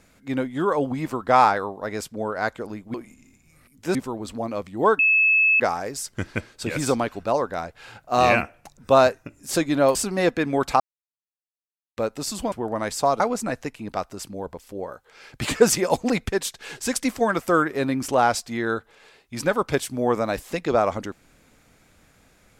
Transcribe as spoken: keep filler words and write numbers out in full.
you know, you're a Weaver guy, or I guess more accurately, this Weaver was one of your guys. So yes. He's a Michael Beller guy. Um, yeah. But so, you know, this may have been more top, but this is one where when I saw it, why wasn't I thinking about this more before? Because he only pitched sixty-four and a third innings last year. He's never pitched more than I think about one hundred.